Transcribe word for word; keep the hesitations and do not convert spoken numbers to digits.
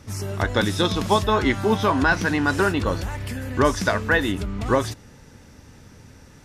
Actualizó su foto y puso más animatrónicos. Rockstar Freddy, Rockstar